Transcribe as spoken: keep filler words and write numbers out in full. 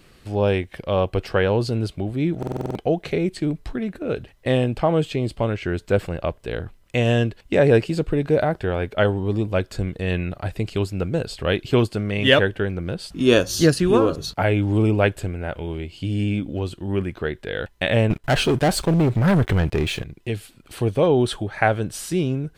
like uh portrayals in this movie were okay to pretty good, and Thomas Jane's Punisher is definitely up there. And yeah, like he's a pretty good actor. Like I really liked him in, I think he was in The Mist, right? He was the main yep. character in The Mist. Yes, yes, he, he was. was. I really liked him in that movie. He was really great there. And actually, that's going to be my recommendation. If for those who haven't seen